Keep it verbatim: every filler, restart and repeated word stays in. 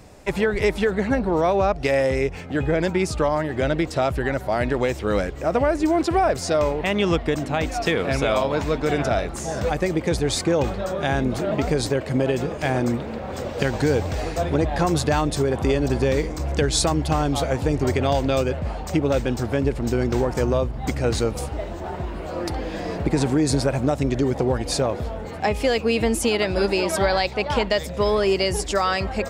If you're, if you're gonna grow up gay, you're gonna be strong, you're gonna be tough, you're gonna find your way through it. Otherwise, you won't survive, so. And you look good in tights, too. And so. We always look good in tights. I think because they're skilled and because they're committed and they're good. When it comes down to it, at the end of the day, there's sometimes, I think that we can all know that people have been prevented from doing the work they love because of, because of reasons that have nothing to do with the work itself. I feel like we even see it in movies where like the kid that's bullied is drawing pic